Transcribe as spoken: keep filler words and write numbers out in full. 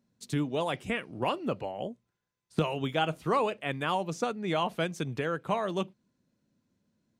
to, well, I can't run the ball, so we got to throw it. And now all of a sudden the offense and Derek Carr look